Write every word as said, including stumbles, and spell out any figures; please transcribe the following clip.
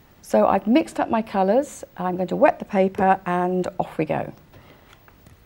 So I've mixed up my colours. I'm going to wet the paper and off we go.